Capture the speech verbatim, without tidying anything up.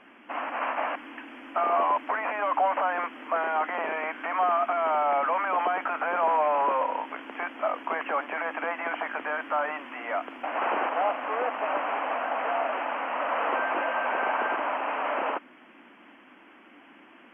Uh, please your call sign uh, again. Lima uh, Romeo Mike Zero uh, question. Juliet Radio Six Delta India.